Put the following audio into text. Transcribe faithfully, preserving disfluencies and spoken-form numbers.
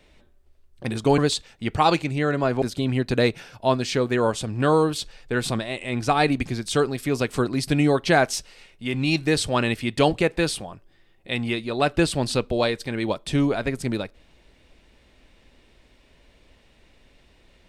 It is going nervous. You probably can hear it in my voice this game here today on the show. There are some nerves. There's some a- anxiety because it certainly feels like for at least the New York Jets, you need this one. And if you don't get this one and you, you let this one slip away, it's going to be what, two? I think it's going to be like